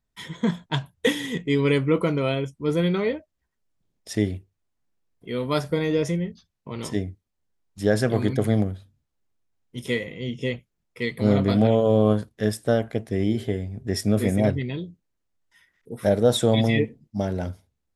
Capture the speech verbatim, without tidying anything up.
Y por ejemplo, cuando vas, ¿vos tenés novia? Sí, ¿Y vos vas con ella a cine? ¿O no? sí. Ya hace poquito ¿Y, fuimos. y qué? ¿Y qué? ¿Qué, cómo Nos la pasaron? vimos esta que te dije, Destino ¿Destino Final. final? Uf, La verdad estuvo yo muy sí, mala.